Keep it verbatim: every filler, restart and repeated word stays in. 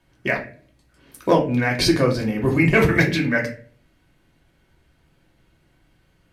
Yeah. Well, Mexico's a neighbor. We never mentioned Mexico.